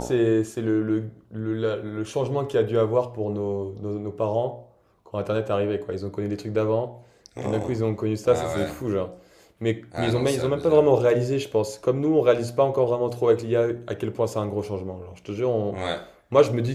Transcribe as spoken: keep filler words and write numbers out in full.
C'est, c'est le, le, le, la, le changement qu'il y a dû avoir pour nos, nos, nos parents quand Internet est arrivé, quoi. Ils ont connu des trucs d'avant, et d'un coup ils ont connu ça, ah, ça ouais. c'est fou, genre. Mais, ah, mais ils ont, non, ils ont même pas vraiment réalisé, je pense. Comme nous, on réalise pas encore vraiment trop avec l'I A à quel point c'est un gros changement. Genre, je te jure, on... ouais. moi je me dis